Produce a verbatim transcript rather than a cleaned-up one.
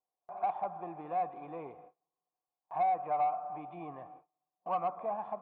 أحب البلاد إليه، هاجر بدينه، ومكة أحب